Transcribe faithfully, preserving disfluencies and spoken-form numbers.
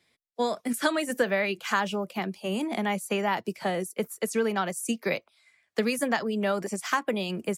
Well, in some ways, it's a very casual campaign. And I say that because it's it's really not a secret. The reason that we know this is happening is